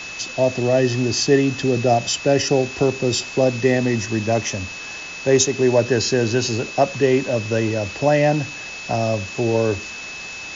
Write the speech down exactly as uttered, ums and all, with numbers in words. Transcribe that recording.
authorizing the city to adopt special purpose flood damage reduction. Basically what this is, this is an update of the uh, plan uh, for